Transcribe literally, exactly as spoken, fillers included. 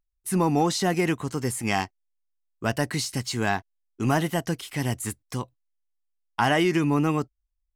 いつも申し上げることですが、私たちは生まれた時からずっと、あらゆる物事